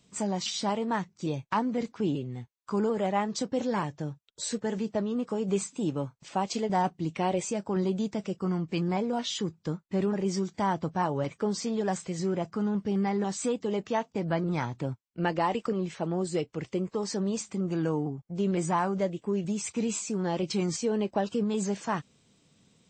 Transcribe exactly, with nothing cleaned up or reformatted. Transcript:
Senza lasciare macchie. Underqueen, colore arancio perlato, super vitaminico ed estivo. Facile da applicare sia con le dita che con un pennello asciutto. Per un risultato power consiglio la stesura con un pennello a setole piatte e bagnato, magari con il famoso e portentoso Mist and Glow di Mesauda, di cui vi scrissi una recensione qualche mese fa.